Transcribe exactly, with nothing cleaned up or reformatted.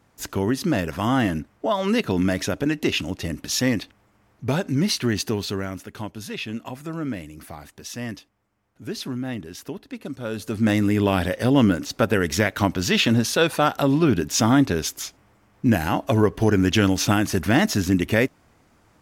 Its core is made of iron, while nickel makes up an additional ten percent. But mystery still surrounds the composition of the remaining five percent. This remainder is thought to be composed of mainly lighter elements, but their exact composition has so far eluded scientists. Now, a report in the journal Science Advances indicates